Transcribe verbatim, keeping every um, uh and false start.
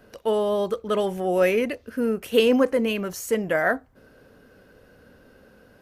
old little void who came with the name of Cinder.